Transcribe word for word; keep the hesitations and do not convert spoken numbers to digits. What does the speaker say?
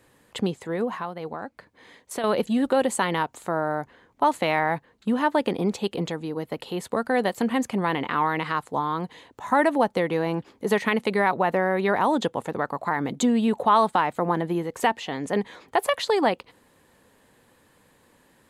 me through how they work. So if you go to sign up for welfare, you have like an intake interview with a caseworker that sometimes can run an hour and a half long. Part of what they're doing is they're trying to figure out whether you're eligible for the work requirement. Do you qualify for one of these exceptions? And that's actually like